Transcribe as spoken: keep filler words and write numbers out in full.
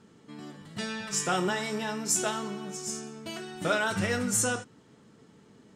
Stanna ingenstans för att hälsa